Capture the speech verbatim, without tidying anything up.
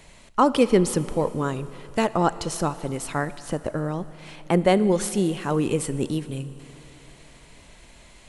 "I'll give him some port wine. That ought to soften his heart," said the Earl, "and then we'll see how he is in the evening."